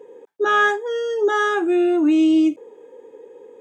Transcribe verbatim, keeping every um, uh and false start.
Man Maruid